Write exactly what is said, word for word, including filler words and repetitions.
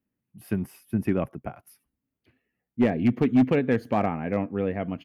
since since he left the Pats. Yeah, you put you put it there spot on. I don't really have much